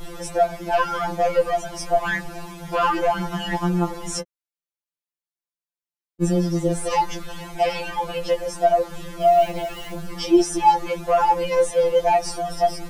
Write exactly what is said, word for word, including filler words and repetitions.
dezessete, é realmente questão de se adequar às realidades suas.